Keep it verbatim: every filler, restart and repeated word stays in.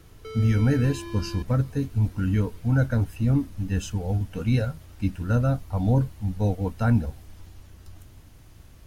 Diomedes, por su parte, incluyó una canción de su autoría titulada "Amor bogotano".